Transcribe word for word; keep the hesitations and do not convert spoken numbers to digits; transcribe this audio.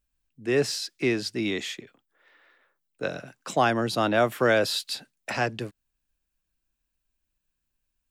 This is the issue. The climbers on Everest had to